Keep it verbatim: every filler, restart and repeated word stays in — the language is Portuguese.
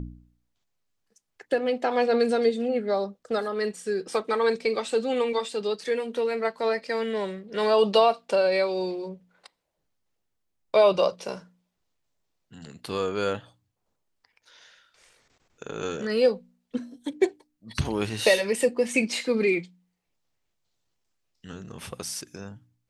Que também está mais ou menos ao mesmo nível, que normalmente só que normalmente quem gosta de um não gosta do outro e eu não me estou a lembrar qual é que é o nome. Não é o Dota, é o ou é o Dota? Não estou a ver. Uh, Nem eu. Pois. Espera, vê se eu consigo descobrir. Mas não faço ideia.